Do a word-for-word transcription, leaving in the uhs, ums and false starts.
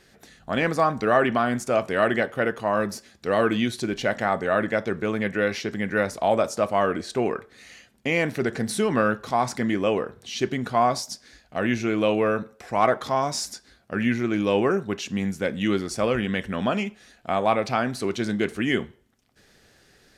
On Amazon, they're already buying stuff. They already got credit cards. They're already used to the checkout. They already got their billing address, shipping address, all that stuff already stored. And for the consumer, costs can be lower. Shipping costs are usually lower. Product costs are usually lower, which means that you as a seller, you make no money uh, a lot of times, so which isn't good for you.